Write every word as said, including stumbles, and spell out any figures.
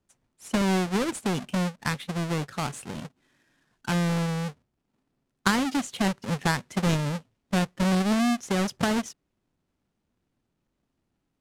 So real estate can actually be really costly. Um, I just checked, in fact, today, that the median sales price